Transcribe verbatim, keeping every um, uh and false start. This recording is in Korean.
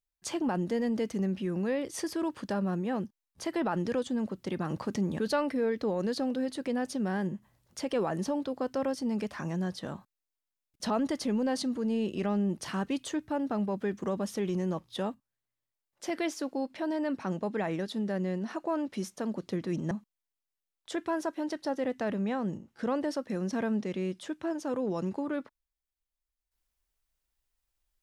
책 만드는 데 드는 비용을 스스로 부담하면 책을 만들어주는 곳들이 많거든요. 교정 교열도 어느 정도 해주긴 하지만 책의 완성도가 떨어지는 게 당연하죠. 저한테 질문하신 분이 이런 자비 출판 방법을 물어봤을 리는 없죠. 책을 쓰고 펴내는 방법을 알려준다는 학원 비슷한 곳들도 있나? 출판사 편집자들에 따르면 그런 데서 배운 사람들이 출판사로 원고를